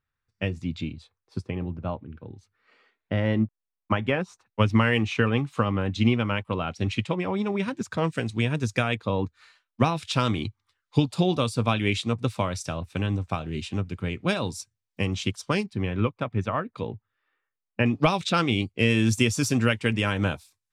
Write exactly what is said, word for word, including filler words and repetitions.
S D Gs, Sustainable Development Goals. And my guest was Marion Sherling from uh, Geneva Macro Labs. And she told me, oh, you know, we had this conference. We had this guy called Ralph Chami who told us a valuation of the forest elephant and the valuation of the great whales. And she explained to me, I looked up his article. And Ralph Chami is the assistant director at the I M F.